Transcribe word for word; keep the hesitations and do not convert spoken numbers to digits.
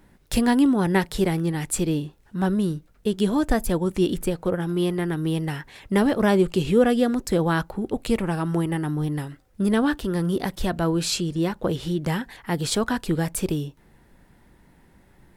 Kĩng'ang'i mwana akĩra nyina atĩrĩ, mami, ingĩhota atĩa gũthiĩ itekũrora mĩena na mĩena, nawe ũrathiĩ ũkĩhiũragia mũtwe waku ũkĩroraga mwena na mwena. Nyina wa Kĩng'ang'i akĩamba gwĩciria kwa ihinda, agĩcoka akiuga atĩrĩ,